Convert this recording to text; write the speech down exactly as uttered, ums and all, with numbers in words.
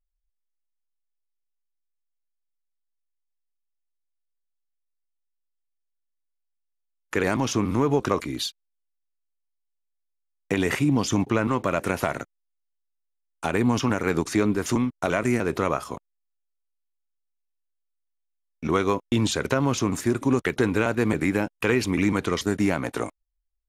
Creamos un nuevo croquis. Elegimos un plano para trazar. Haremos una reducción de zoom al área de trabajo. Luego, insertamos un círculo que tendrá de medida tres milímetros de diámetro.